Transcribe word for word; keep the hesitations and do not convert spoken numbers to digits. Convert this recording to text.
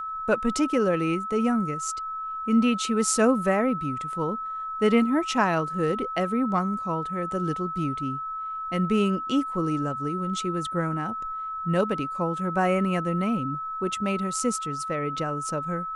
but particularly the youngest. Indeed, she was so very beautiful that in her childhood every one called her the Little Beauty, and being equally lovely when she was grown up, nobody called her by any other name, which made her sisters very jealous of her.